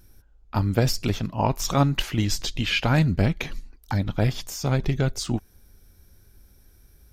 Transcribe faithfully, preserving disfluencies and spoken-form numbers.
Am westlichen Ortsrand fließt die Steinbeck, ein rechtsseitiger Zufluss.